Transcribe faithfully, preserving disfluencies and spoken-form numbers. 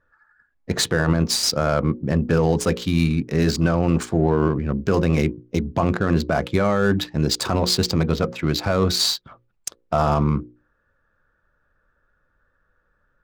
experiments um, and builds. Like he is known for, you know, building a, a bunker in his backyard and this tunnel system that goes up through his house. Um,